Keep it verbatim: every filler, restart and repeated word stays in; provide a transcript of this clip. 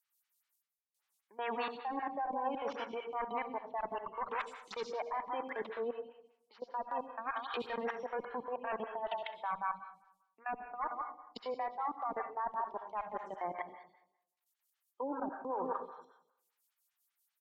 Mais oui, ça m'a permis, je suis descendue pour faire une course, j'étais assez pressée, j'ai raté le marche et je me suis retrouvée un étage plus bas. Maintenant, j'ai la danse dans le plâtre pour quatre semaines. Oh ma pauvre!